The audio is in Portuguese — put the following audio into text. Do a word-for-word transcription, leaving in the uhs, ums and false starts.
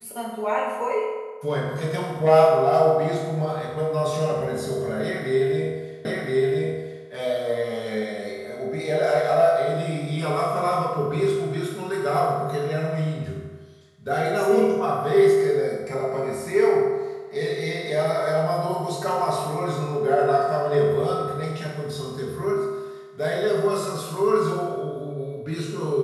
santuário, foi? Foi, porque tem um quadro lá, o bispo, quando Nossa Senhora apareceu para ele, ele, ele, ele, é, ele ia lá, falava para o bispo, o bispo não ligava, porque ele era um índio. Daí, na última vez que, ele, que ela apareceu, ele, ela, ela mandou buscar umas flores no lugar lá que estava levando, que nem tinha condição de ter flores. Daí levou essas flores, o, o, o bispo